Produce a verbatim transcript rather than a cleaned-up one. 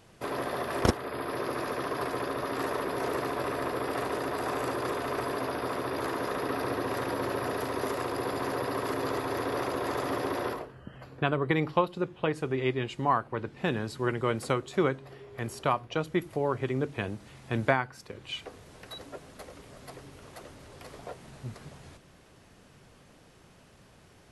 Now that we're getting close to the place of the eight inch mark where the pin is, we're going to go ahead and sew to it and stop just before hitting the pin and back stitch.